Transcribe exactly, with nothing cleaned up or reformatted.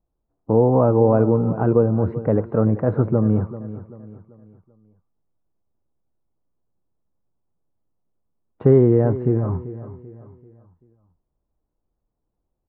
O hago algún algo de música electrónica, eso es lo mío. Sí, han sido.